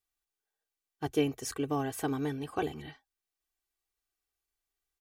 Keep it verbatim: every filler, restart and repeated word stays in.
Att jag inte skulle vara samma människa längre.